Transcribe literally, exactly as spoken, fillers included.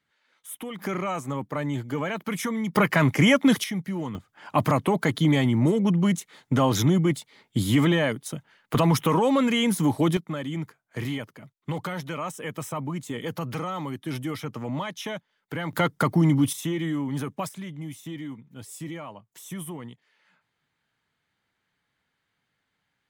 Столько разного про них говорят, причем не про конкретных чемпионов, а про то, какими они могут быть, должны быть, являются. Потому что Роман Рейнс выходит на ринг редко. Но каждый раз это событие, это драма, и ты ждешь этого матча прям как какую-нибудь серию, не знаю, последнюю серию сериала в сезоне.